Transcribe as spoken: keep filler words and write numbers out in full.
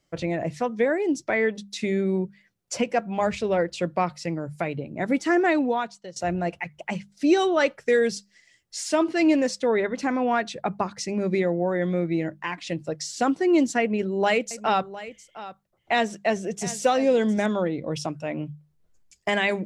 watching it, I felt very inspired to take up martial arts or boxing or fighting. Every time I watch this, I'm like, I, I feel like there's something in the story. Every time I watch a boxing movie or warrior movie or action flick, something inside me lights up, lights up as, as it's a as, cellular as it's memory or something. And I